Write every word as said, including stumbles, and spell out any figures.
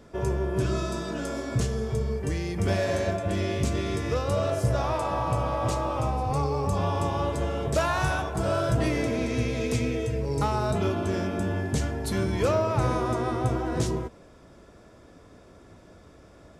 We met beneath the stars on the balcony. I looked into your eyes.